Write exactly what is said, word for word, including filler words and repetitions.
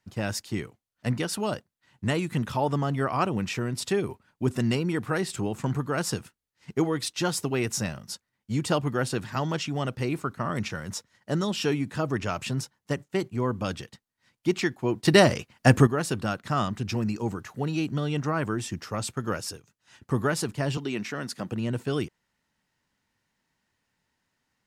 Cast Q. And guess what? Now you can call them on your auto insurance too with the Name Your Price tool from Progressive. It works just the way it sounds. You tell Progressive how much you want to pay for car insurance, and they'll show you coverage options that fit your budget. Get your quote today at Progressive dot com to join the over twenty-eight million drivers who trust Progressive. Progressive Casualty Insurance Company and Affiliates.